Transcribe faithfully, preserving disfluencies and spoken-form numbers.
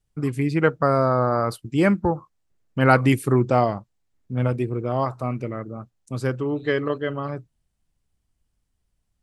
difíciles para su tiempo, me las disfrutaba, me las disfrutaba bastante, la verdad. No sé tú qué es lo que más